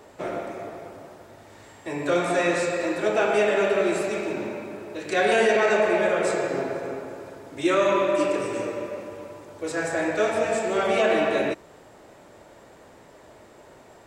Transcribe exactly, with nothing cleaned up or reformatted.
Entonces entró también el otro discípulo, el que había llegado primero al sepulcro. Vio y creyó, pues hasta entonces no habían entendido.